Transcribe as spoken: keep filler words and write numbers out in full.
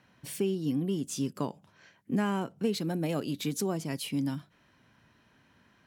非盈利机构，那为什么没有一直做下去呢？